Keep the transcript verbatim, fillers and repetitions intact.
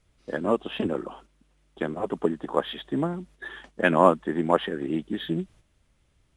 εννοώ το σύνολο. Και εννοώ το πολιτικό σύστημα, εννοώ τη δημόσια διοίκηση,